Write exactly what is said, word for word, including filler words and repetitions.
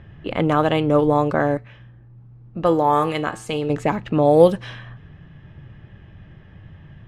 And now that I no longer belong in that same exact mold,